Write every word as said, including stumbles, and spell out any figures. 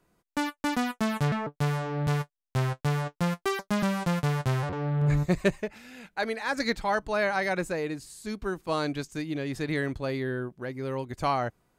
I mean, as a guitar player, I gotta say, it is super fun just to, you know, you sit here and play your regular old guitar.